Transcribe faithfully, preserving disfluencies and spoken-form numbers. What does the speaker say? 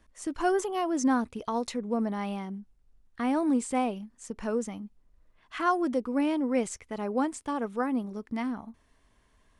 Supposing I was not the altered woman I am, I only say, supposing, how would the grand risk that I once thought of running look now?